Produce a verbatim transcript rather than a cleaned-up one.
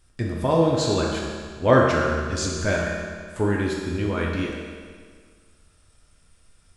In the following selection, larger is emphatic, for it is the new idea.